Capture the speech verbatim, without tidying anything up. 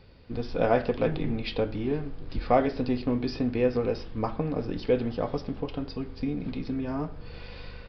Das Erreichte bleibt eben nicht stabil. Die Frage ist natürlich nur ein bisschen, wer soll das machen? Also ich werde mich auch aus dem Vorstand zurückziehen in diesem Jahr.